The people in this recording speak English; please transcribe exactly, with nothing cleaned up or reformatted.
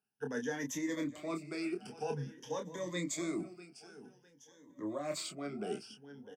By Johnny Tiedemann, Plug, Plug, Plug Building two, the Rat Swim Bait.